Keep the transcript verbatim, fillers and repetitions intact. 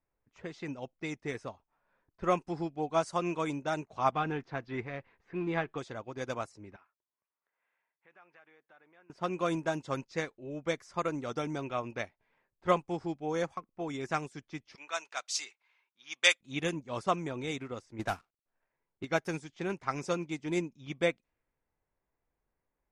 최신 업데이트에서 트럼프 후보가 선거인단 과반을 차지해 승리할 것이라고 내다봤습니다. 해당 자료에 따르면 선거인단 전체 오백삼십팔 명 가운데 트럼프 후보의 확보 예상 수치 중간값이 이백칠십육 명에 이르렀습니다. 이 같은 수치는 당선 기준인 이백